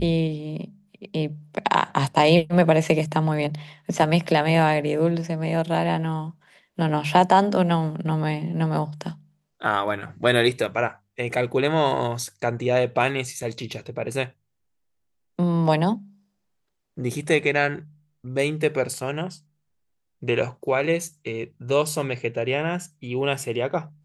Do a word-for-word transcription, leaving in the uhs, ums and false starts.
Y, y a- hasta ahí me parece que está muy bien. Esa mezcla medio agridulce, medio rara, no, no, no, ya tanto no, no me, no me gusta. Ah, bueno, bueno, listo, pará. Eh, calculemos cantidad de panes y salchichas, ¿te parece? Mm, Bueno, Dijiste que eran veinte personas, de los cuales eh, dos son vegetarianas y una celíaca.